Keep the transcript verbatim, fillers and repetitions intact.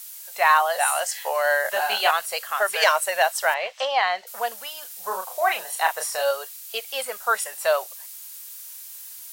Dallas. Dallas for the uh, Beyonce concert. For Beyonce, that's right. And when we were recording this episode, it is in person. So